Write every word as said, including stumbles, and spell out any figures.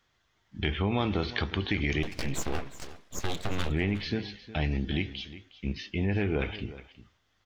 Bevor man das kaputte Gerät entsorgt, sollte man wenigstens einen Blick ins Innere werfen.